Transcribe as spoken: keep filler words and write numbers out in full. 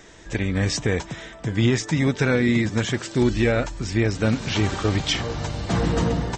trinaeste Vijesti jutra iz našeg studija Zvijezdan Živković.